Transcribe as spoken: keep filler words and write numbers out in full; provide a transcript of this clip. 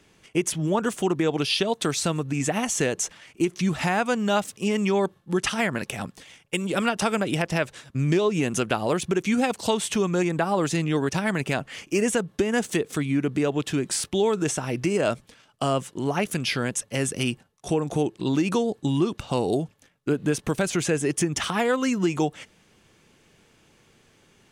It's wonderful to be able to shelter some of these assets if you have enough in your retirement account. And I'm not talking about you have to have millions of dollars, but if you have close to a million dollars in your retirement account, it is a benefit for you to be able to explore this idea of life insurance as a quote-unquote legal loophole. This professor says it's entirely legal